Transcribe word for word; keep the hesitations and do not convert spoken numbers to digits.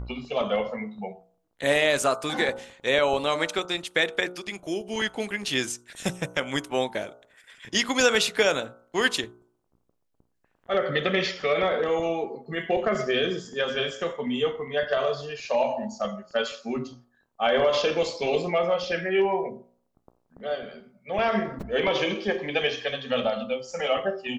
tudo Philadelphia é muito bom. É, exato. Tudo que é, é, o- normalmente quando a gente pede, pede tudo em cubo e com cream cheese. É muito bom, cara. E comida mexicana? Curte? Olha, comida mexicana eu comi poucas vezes, e às vezes que eu comi, eu comi aquelas de shopping, sabe, de fast food. Aí eu achei gostoso, mas eu achei meio. é, não é. Eu imagino que a comida mexicana de verdade deve ser melhor que aquilo.